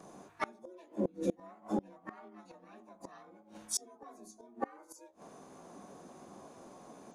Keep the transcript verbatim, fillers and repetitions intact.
Alcune curiosità, come la palma di Jamaica Tan, sono quasi scomparse